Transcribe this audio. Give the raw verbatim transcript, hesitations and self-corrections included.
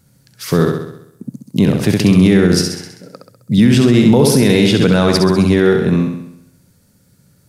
for, you know, fifteen years, usually, mostly in Asia, but now he's working here in